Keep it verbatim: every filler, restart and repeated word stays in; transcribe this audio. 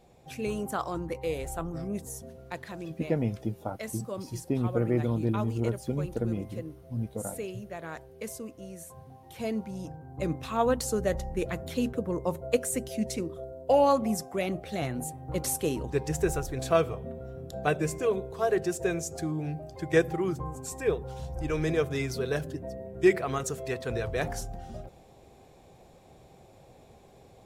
planes are on the air, some routes are coming back. Tipicamente, infatti, i sistemi prevedono delle misurazioni intermedie, monitoraggi. S O Es can be empowered so that they are capable of executing all these grand plans at scale. The distance has been traveled, but there's still quite a distance to, to get through still. You know, many of these were left with big amounts of debt on their backs.